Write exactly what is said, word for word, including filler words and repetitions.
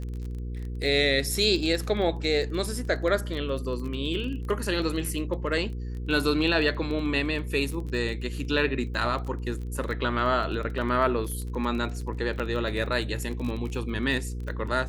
Eh, sí, y es como que, no sé si te acuerdas que en los dos mil, creo que salió en dos mil cinco por ahí, en los dos mil había como un meme en Facebook de que Hitler gritaba porque se reclamaba, le reclamaba a los comandantes porque había perdido la guerra y hacían como muchos memes, ¿te acordás?